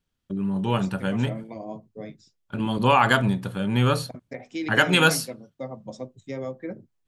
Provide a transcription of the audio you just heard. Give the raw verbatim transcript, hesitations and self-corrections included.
الموضوع، انت بسم الله ما شاء فاهمني. الله، اه كويس. الموضوع عجبني، انت فاهمني، بس طب تحكي لي كده عجبني مرة بس. جربتها اتبسطت فيها بقى وكده.